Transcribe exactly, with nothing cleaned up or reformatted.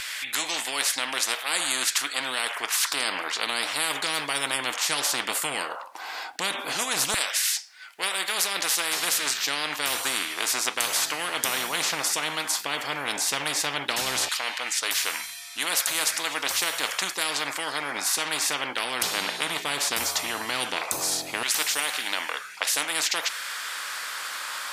Google Voice numbers that I use to interact with scammers, and I have gone by the name of Chelsea before. But who is this? Well, it goes on to say, this is John Valdez. This is about store evaluation assignments, five hundred seventy-seven dollars compensation. U S P S delivered a check of two thousand four hundred seventy-seven dollars and eighty-five cents to your mailbox. Here is the tracking number. I sent the instructions.